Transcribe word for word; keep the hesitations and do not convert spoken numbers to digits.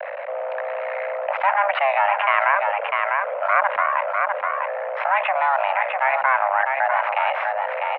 Step number two, got a camera, got a camera, modify, modify. Select your millimeter, thirty-five will work for this case, for this case.